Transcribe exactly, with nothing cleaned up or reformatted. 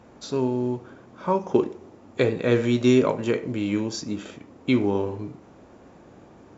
so how could an everyday object be used if it were